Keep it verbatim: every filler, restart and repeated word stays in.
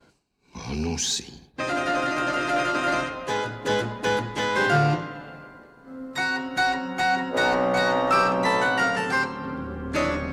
Oh, non sei.